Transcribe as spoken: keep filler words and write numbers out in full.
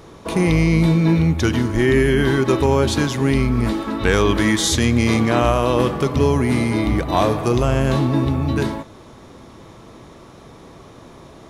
King, till you hear the voices ring, they'll be singing out the glory of the land.